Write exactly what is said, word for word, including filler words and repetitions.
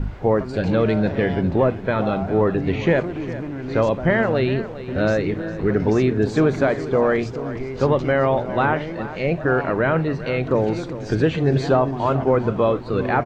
reports uh, noting that there's been blood found on board the ship. So apparently, uh, if we're to believe the suicide story, Philip Merrill lashed an anchor around his ankles, positioned himself on board the boat so that after